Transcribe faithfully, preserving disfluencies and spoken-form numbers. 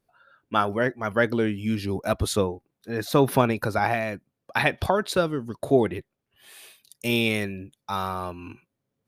my reg- my regular usual episode. And it's so funny because I had I had parts of it recorded, and um